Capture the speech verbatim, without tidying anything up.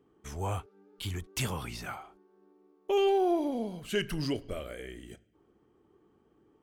voix qui le terrorisa. « Oh, c'est toujours pareil.